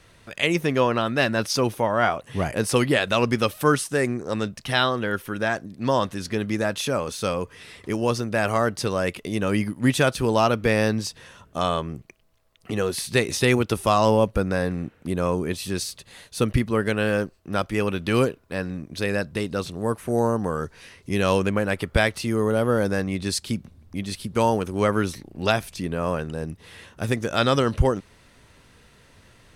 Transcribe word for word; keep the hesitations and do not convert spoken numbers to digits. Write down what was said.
anything going on then. That's so far out. Right. And so, yeah, that'll be the first thing on the calendar for that month is going to be that show. So it wasn't that hard to, like, you know, you reach out to a lot of bands, um, you know, stay stay with the follow-up, and then, you know, it's just some people are going to not be able to do it and say that date doesn't work for them, or, you know, they might not get back to you or whatever, and then you just keep you just keep going with whoever's left, you know, and then I think that another important